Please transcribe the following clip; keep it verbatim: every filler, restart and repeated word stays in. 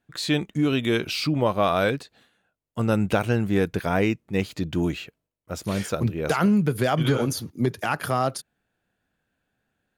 Ürige Schuhmacher alt und dann daddeln wir drei Nächte durch. Was meinst du, Andreas? Und dann bewerben wir uns mit Erkrath